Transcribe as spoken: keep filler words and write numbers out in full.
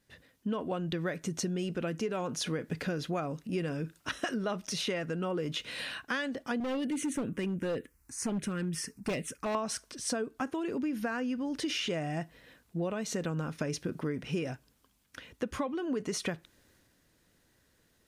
not one directed to me, but I did answer it because, well, you know, I love to share the knowledge. And I know this is something that sometimes gets asked, so I thought it would be valuable to share what I said on that Facebook group here. The problem with this strep